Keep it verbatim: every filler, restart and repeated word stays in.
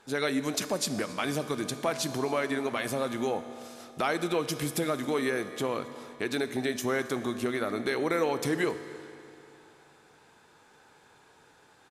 제가 이분 책받침 많이 샀거든요. 책받침 브로마이드 이런 거 많이 사가지고 나이도 얼추 비슷해가지고 예, 저 예전에 굉장히 좋아했던 그 기억이 나는데 올해는 어, 데뷔